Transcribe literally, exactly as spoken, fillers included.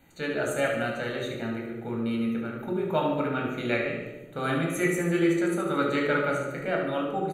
Trade আছে, আপনারা চাইলে সেখান থেকে কোড নিয়ে নিতে পারেন, খুবই কম পরিমাণ ফি লাগে। তো এমএক্সি এক্সচেঞ্জে লিস্ট আছে, অথবা যে কারো কাছ থেকে আপনি অল্প